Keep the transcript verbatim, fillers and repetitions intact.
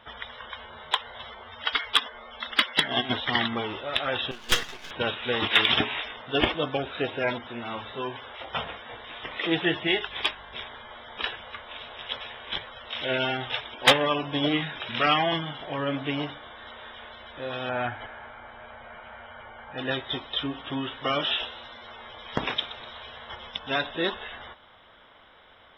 Ano soundbite? I should just start playing this. That's the box is empty now, so this is it. Uh, Oral-B, brown Oral-B uh, electric toothbrush. That's it.